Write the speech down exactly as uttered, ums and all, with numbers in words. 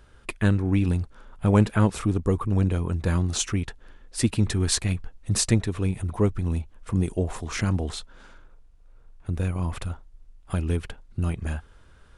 And reeling, I went out through the broken window and down the street, seeking to escape, instinctively and gropingly, from the awful shambles. And thereafter I lived nightmare.